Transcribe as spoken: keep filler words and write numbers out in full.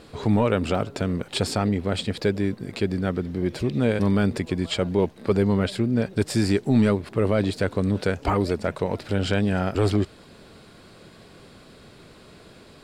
humorem, żartem. Czasami właśnie wtedy, kiedy nawet były trudne momenty, kiedy trzeba było podejmować trudne decyzje, umiał wprowadzić taką nutę, pauzę, taką odprężenia, rozluźnienia.